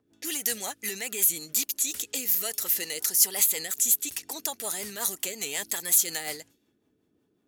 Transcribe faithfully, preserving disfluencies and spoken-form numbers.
Tous les deux mois, le magazine Diptyque est votre fenêtre sur la scène artistique contemporaine marocaine et internationale.